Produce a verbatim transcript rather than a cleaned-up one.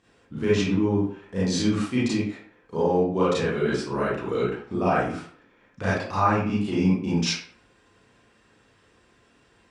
vegetable and zoophytic, or whatever is the right word, life, that I became interested